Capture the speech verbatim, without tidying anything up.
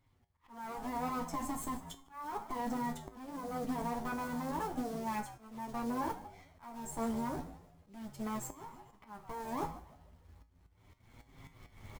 हमारा घेवर अच्छा से सज चुका है। तेज आंच पर ही हमें घेवर बनाना है, धीमी आंच पर न बनाए। अब इसे हम बीच में से उठाते हैं।